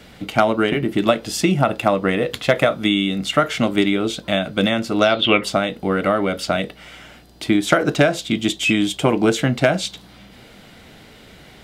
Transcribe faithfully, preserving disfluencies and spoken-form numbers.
Calibrated. If you'd like to see how to calibrate it, check out the instructional videos at Bonanza Labs website or at our website. To start the test, you just choose Total Glycerin Test.